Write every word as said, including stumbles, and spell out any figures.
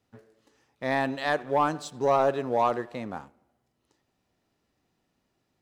and at once blood and water came out.